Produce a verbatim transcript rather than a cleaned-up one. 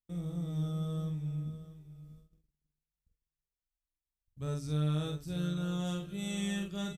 بزات الحقيقة